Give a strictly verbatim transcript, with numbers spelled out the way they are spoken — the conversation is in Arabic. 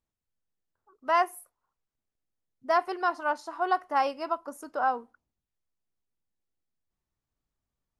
بس ده فيلم عشان ارشحه لك، هيعجبك قصته قوي.